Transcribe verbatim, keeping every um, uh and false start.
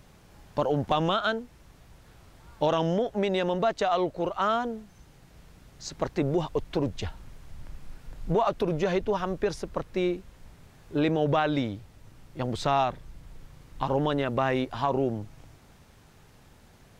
perumpamaan orang mukmin yang membaca Al-Quran seperti buah utrujah. Buah utrujah itu hampir seperti limau Bali yang besar, aromanya baik, harum.